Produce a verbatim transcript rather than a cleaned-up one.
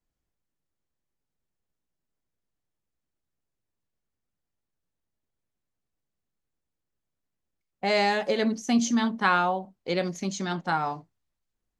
É, ele é muito sentimental. Ele é muito sentimental.